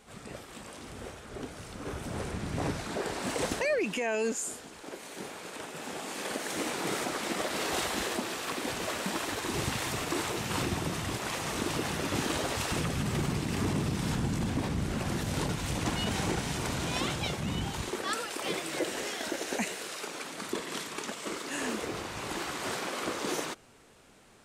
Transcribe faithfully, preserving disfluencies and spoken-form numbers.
There he goes.